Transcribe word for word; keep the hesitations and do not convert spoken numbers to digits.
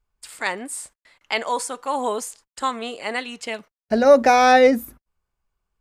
friends and also co-host Tommy and Alicia. Hello, guys.